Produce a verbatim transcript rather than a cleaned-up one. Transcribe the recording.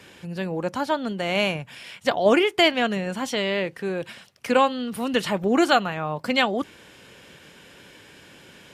굉장히 오래 타셨는데 이제 어릴 때면은 사실 그 그런 부분들 잘 모르잖아요. 그냥 옷